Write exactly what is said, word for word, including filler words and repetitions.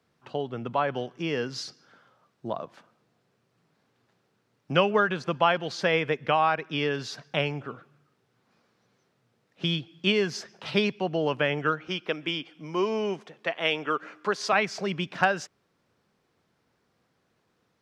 told in the Bible is love. Nowhere does the Bible say that God is anger. He is capable of anger. He can be moved to anger precisely because